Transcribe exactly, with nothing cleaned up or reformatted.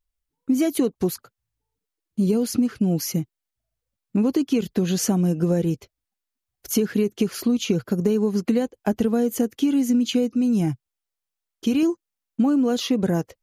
Взять отпуск». Я усмехнулся. Вот и Кир то же самое говорит. В тех редких случаях, когда его взгляд отрывается от Киры и замечает меня. Кирилл — мой младший брат,